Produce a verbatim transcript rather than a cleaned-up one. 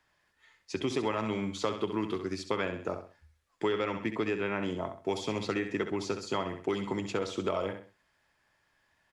Se tu stai guardando un salto brutto che ti spaventa, puoi avere un picco di adrenalina, possono salirti le pulsazioni, puoi incominciare a sudare,